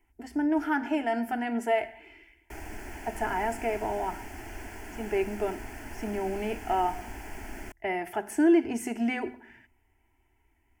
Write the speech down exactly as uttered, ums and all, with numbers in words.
Hvis man nu har en helt anden fornemmelse af at tage ejerskab over sin bækkenbund, sin yoni, og øh, fra tidligt i sit liv